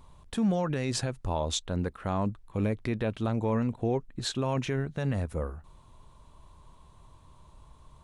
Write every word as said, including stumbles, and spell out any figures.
Two more days have passed and the crowd collected at Llangorren Court is larger than ever.